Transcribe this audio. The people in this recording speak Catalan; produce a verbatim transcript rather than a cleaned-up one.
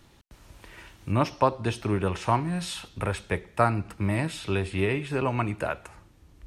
No es pot destruir els homes respectant més les lleis de la humanitat.